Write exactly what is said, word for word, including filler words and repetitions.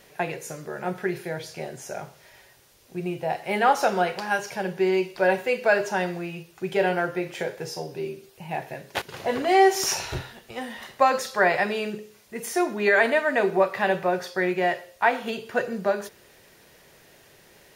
I get sunburn. I'm pretty fair skinned, so we need that. And also I'm like, wow, that's kind of big. But I think by the time we, we get on our big trip, this will be half empty. And this bug spray, I mean, it's so weird. I never know what kind of bug spray to get. I hate putting bug spray.